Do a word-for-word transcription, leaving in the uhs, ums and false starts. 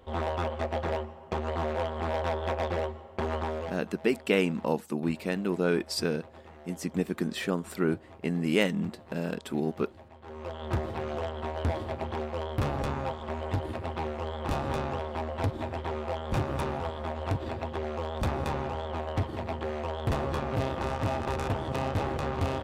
Uh, the big game of the weekend, although its uh, insignificance shone through in the end uh, to all but